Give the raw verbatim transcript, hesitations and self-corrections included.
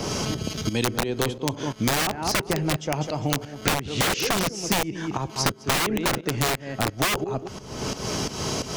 मेरे प्रिय दोस्तों, मैं आपसे कहना चाहता हूँ, प्रभु यीशु मसीह आपसे प्रेम करते हैं और वो आप